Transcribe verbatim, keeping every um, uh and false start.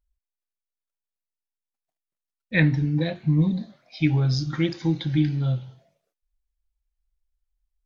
And in that mood he was grateful to be in love.